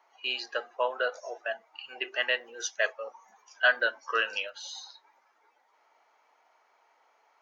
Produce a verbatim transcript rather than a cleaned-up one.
He is the founder of an independent newspaper, London Green News.